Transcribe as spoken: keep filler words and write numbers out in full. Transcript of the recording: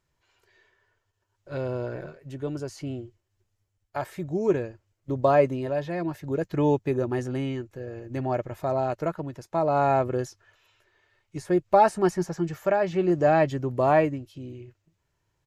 uh, digamos assim, a figura do Biden, ela já é uma figura trôpega, mais lenta, demora para falar, troca muitas palavras. Isso aí passa uma sensação de fragilidade do Biden, que